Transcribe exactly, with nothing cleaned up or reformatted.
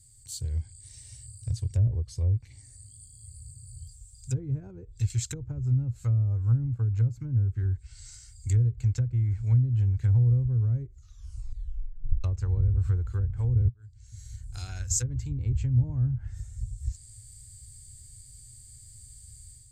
So that's what that looks like. There you have it. If your scope has enough uh, room for adjustment, or if you're good at Kentucky windage and can hold over right, thoughts or whatever for the correct holdover, uh, seventeen H M R